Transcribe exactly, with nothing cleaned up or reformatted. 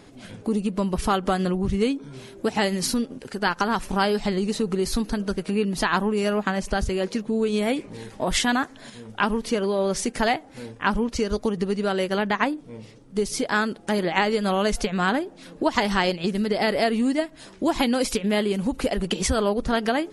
gurigii bambafaal baan lagu riday waxaan sun daaqadaha furaayo waxa laga soo galay suntan dadka kaga ilmisa caruur yar waxaan istaa sagaal jirku weyn yahay oo shana caruurtii yar oo si kale caruurtii yar qori dabadii baa laga la dhacay de si aan qayl caadi ah nolol isticmaalay waxay haayeen ciidamada R R U da waxay noo isticmaalayeen hubkii argagixisada loogu talagalay